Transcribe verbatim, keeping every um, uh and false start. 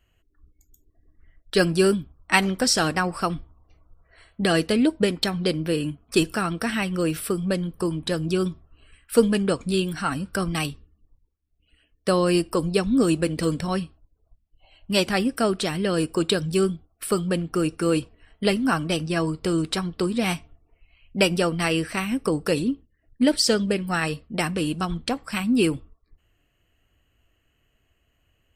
Trần Dương, anh có sợ đau không? Đợi tới lúc bên trong định viện chỉ còn có hai người Phương Minh cùng Trần Dương, Phương Minh đột nhiên hỏi câu này. Tôi cũng giống người bình thường thôi. Nghe thấy câu trả lời của Trần Dương, Phương Minh cười cười, lấy ngọn đèn dầu từ trong túi ra. Đèn dầu này khá cũ kỹ, lớp sơn bên ngoài đã bị bong tróc khá nhiều.